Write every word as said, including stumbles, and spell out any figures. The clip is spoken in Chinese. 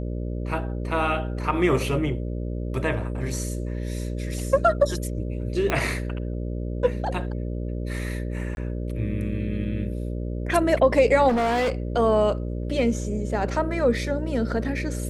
它它它没有生命，不代表它是死，是死是死，就是它嗯，它没有 OK，让我们来呃辨析一下，它没有生命和它是死